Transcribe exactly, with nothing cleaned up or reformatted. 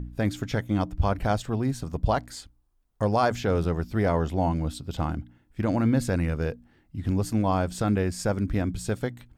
Thanks for checking out the podcast release of The Plex. Our live show is over three hours long most of the time. If you don't want to miss any of it, you can listen live Sundays, seven p.m. Pacific,